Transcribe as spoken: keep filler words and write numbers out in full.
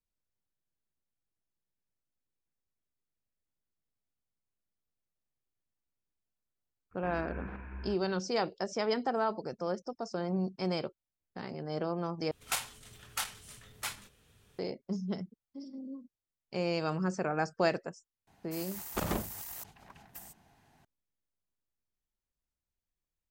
Claro. Y bueno, sí, hab- sí habían tardado porque todo esto pasó en enero. O sea, en enero nos dieron, eh, vamos a cerrar las puertas. Sí.